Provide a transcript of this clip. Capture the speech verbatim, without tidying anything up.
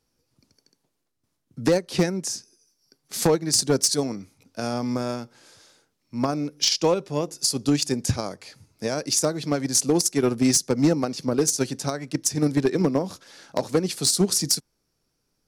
Wer kennt folgende Situation? Ähm, äh, man stolpert so durch den Tag. Ja, ich sage euch mal, wie das losgeht oder wie es bei mir manchmal ist. Solche Tage gibt es hin und wieder immer noch, auch wenn ich versuche, sie zu